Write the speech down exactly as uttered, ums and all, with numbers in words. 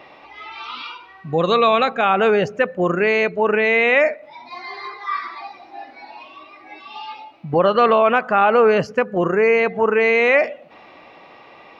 బురదలోన కాలు వేస్తే పొర్రే పొర్రే బురదలోన కాలు వేస్తే పొర్రే పొర్రే